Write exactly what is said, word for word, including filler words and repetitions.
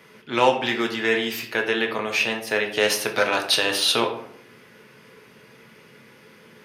L'obbligo di verifica delle conoscenze richieste per l'accesso